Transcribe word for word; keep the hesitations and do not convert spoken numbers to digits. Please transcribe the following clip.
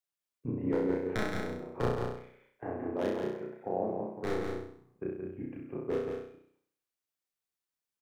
The other hand hushed and lighted all of her with the beautiful verses.